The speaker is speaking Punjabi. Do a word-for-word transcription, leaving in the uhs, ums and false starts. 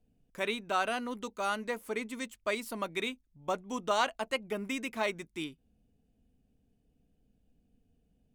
ਖ਼ਰੀਦਦਾਰਾਂ ਨੂੰ ਦੁਕਾਨ ਦੇ ਫਰਿੱਜ ਵਿੱਚ ਪਈ ਸਮੱਗਰੀ ਬਦਬੂਦਾਰ ਅਤੇ ਗੰਦੀ ਦਿਖਾਈ ਦਿੱਤੀ।